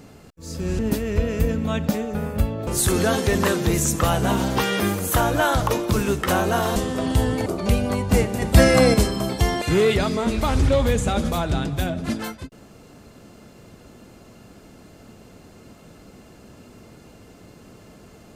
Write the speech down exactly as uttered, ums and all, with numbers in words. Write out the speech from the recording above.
සුරංගන විස්බලා සලා උකුළු තලා මිනිදෙන්නේ ඒ යමන් බණ්ඩෝ වෙසක් බලන්න